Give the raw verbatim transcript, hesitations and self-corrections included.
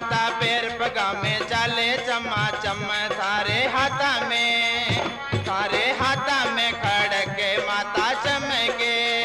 पैर पगा में चले चमा चम थारे हाथा में थारे हाथा में खड़के माता चमके।